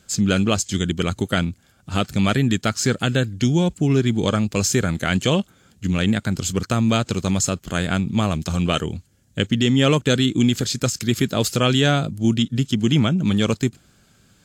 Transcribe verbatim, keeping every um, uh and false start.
sembilan belas juga diberlakukan. Ahad kemarin ditaksir ada dua puluh ribu orang pelesiran ke Ancol. Jumlah ini akan terus bertambah terutama saat perayaan malam tahun baru. Epidemiolog dari Universitas Griffith Australia, Budi, Diki Budiman, menyoroti